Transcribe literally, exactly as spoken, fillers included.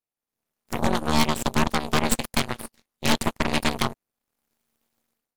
Algunos modelos soportan varios sistemas, y otros permiten cambiar